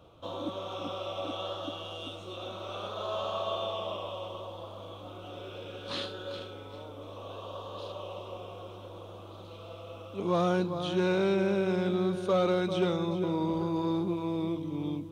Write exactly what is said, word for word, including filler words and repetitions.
وعجل فرجه